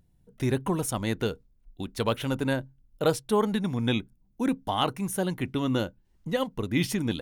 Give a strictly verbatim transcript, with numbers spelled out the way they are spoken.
തിരക്കുള്ള സമയത്ത് ഉച്ചഭക്ഷണത്തിന് റെസ്റ്റോറന്റിന് മുന്നിൽ ഒരു പാർക്കിംഗ് സ്ഥലം കിട്ടുമെന്ന് ഞാൻ പ്രതീക്ഷിച്ചിരുന്നില്ല.